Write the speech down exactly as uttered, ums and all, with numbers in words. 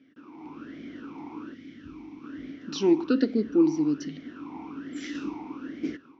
джой кто такой пользователь